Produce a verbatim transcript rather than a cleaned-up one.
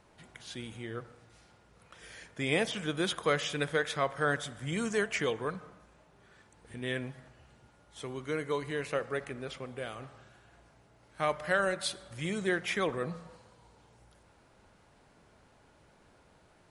you can see here. The answer to this question affects how parents view their children. And then, so we're going to go here and start breaking this one down. How parents view their children